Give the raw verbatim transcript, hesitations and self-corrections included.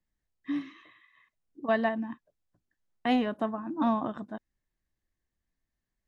ولا أنا. أيوه طبعًا، آه أخضر.